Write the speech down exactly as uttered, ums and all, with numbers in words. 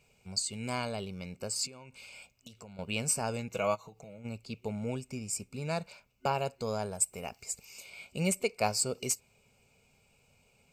emocional, alimentación y, como bien saben, trabajo con un equipo multidisciplinar para todas las terapias. En este caso es